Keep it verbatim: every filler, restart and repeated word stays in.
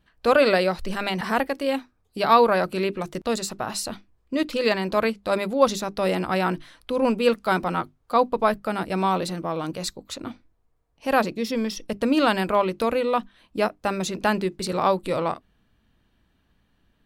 Torille johti Hämeen härkätie ja Aurajoki liplatti toisessa päässä. Nyt hiljainen tori toimi vuosisatojen ajan Turun vilkkaimpana kauppapaikkana ja maallisen vallan keskuksena. Heräsi kysymys, että millainen rooli torilla ja tämmöisillä, tämän tyyppisillä aukioilla